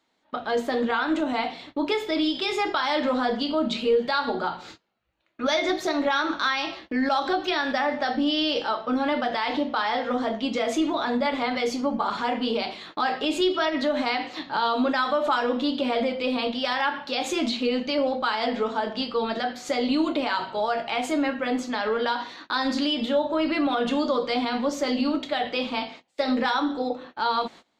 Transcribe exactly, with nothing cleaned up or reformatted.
संग्राम जो है वो किस तरीके से पायल रोहतगी को झेलता होगा। वेल well, जब संग्राम आए लॉकअप के अंदर तभी उन्होंने बताया कि पायल रोहतगी जैसी वो अंदर है वैसी वो बाहर भी है, और इसी पर जो है मुनावर फारूकी कह देते हैं कि यार आप कैसे झेलते हो पायल रोहतगी को, मतलब सैल्यूट है आपको। और ऐसे में प्रिंस नरूला, अंजलि, जो कोई भी मौजूद होते हैं वो सैल्यूट करते हैं संग्राम को। आ,